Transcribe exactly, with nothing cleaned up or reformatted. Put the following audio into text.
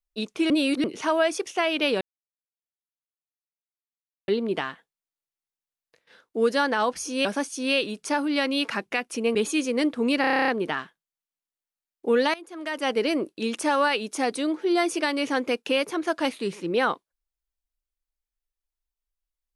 이틀 이후는 사월 십사일에 열립니다. 오전 아홉 시에 여섯 시에 이 차 훈련이 각각 진행, 메시지는 동일합니다. 온라인 참가자들은 일 차와 이 차 중 훈련 시간을 선택해 참석할 수 있으며